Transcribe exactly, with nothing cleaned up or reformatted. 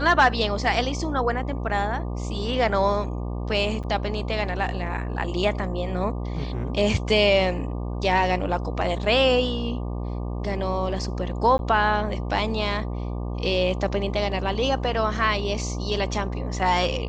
va bien, o sea, él hizo una buena temporada, sí, ganó, pues está pendiente de ganar la, la, la Liga también, ¿no? Uh-huh. Este, ya ganó la Copa del Rey, ganó la Supercopa de España, eh, está pendiente de ganar la Liga, pero ajá, y es y la Champions, o sea, eh,